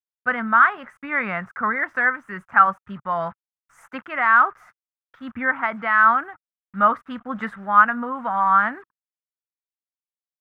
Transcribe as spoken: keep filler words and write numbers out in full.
But in my experience, career services tells people, stick it out, keep your head down. Most people just want to move on.